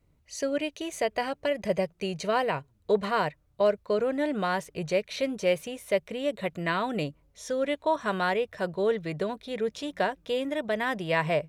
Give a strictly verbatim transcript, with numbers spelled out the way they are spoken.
सूर्य की सतह पर धधकती ज्वाला, उभार और कोरोनल मास इजेक्शन जैसी सक्रिय घटनाओं ने सूर्य को हमारे खगोलविदों की रुचि का केंद्र बना दिया है।